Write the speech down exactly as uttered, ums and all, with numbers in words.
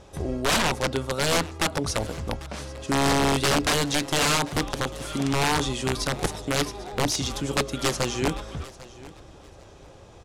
Ouais, en vrai de vrai, pas tant que ça en fait, non. Il y a une période G T A un peu pendant le confinement, j'ai joué aussi un peu Fortnite, même si j'ai toujours été gay à ce jeu.